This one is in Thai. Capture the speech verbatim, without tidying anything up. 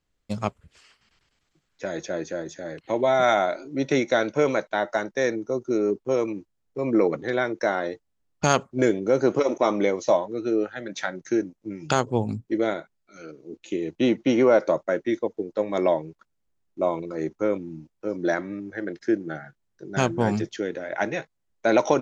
นะครับใช่ใช่ใช่ใช่เพราะว่าวิธีการเพิ่มอัตราการเต้นก็คือเพิ่มเพิ่มโหลดให้ร่างกายครับหนึ่งก็คือเพิ่มความเร็วสองก็คือให้มันชันขึ้นอืมครับผมพี่ว่าเออโอเคพี่พี่คิดว่าต่อไปพี่ก็คงต้องมาลองลองไอ้เพิ่มเพิ่มแรมให้มันขึ้นมาน่าครับผมน่าจะช่วยได้อันเนี้ยแต่ละคน